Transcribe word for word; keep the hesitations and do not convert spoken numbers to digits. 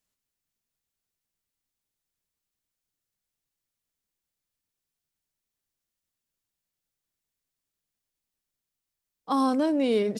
哦，那你